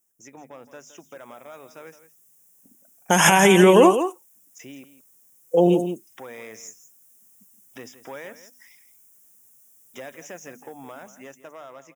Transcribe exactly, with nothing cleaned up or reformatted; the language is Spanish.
Así como cuando estás súper amarrado, ¿sabes? Ajá, ¿y luego? Sí, oh. Pues después, ya que se acercó más, ya estaba básicamente